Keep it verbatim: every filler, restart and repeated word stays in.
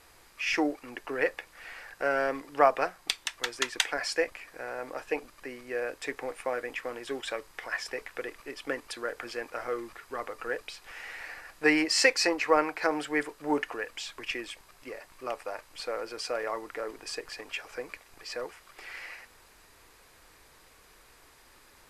shortened grip, um, rubber, whereas these are plastic. Um, I think the uh, two point five inch one is also plastic, but it, it's meant to represent the Hogue rubber grips. The six inch one comes with wood grips, which is, yeah, love that. So as I say, I would go with the six inch, I think, myself.